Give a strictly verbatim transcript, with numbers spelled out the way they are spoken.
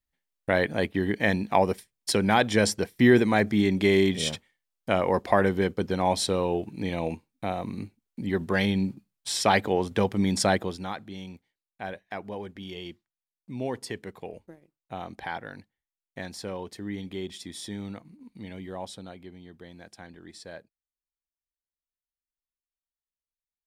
right? Like you're, and all the, so not just the fear that might be engaged yeah. uh, or part of it, but then also, you know, um, your brain cycles, dopamine cycles not being at, at what would be a more typical right. um, pattern. And so to re-engage too soon, you know, you're also not giving your brain that time to reset.